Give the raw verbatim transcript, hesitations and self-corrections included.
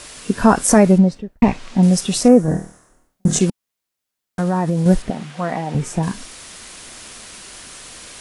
She caught sight of Mister Peck and Mister Saver, and she arriving with them where Annie sat.